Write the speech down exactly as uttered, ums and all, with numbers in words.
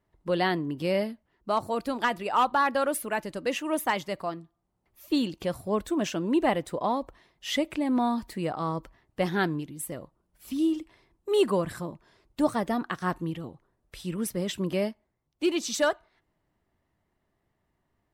بلند میگه با خورتوم قدری آب بردار و صورتتو بشور و سجده کن. فیل که خورتومشو میبره تو آب، شکل ماه توی آب به هم میریزه و فیل میگرخه و دو قدم عقب میره و پیروز بهش میگه دیدی چی شد؟